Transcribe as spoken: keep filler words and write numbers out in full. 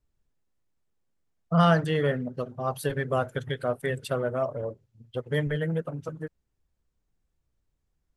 हाँ जी भाई, मतलब आपसे भी बात करके काफी अच्छा लगा। और जब भी मिलेंगे तो मतलब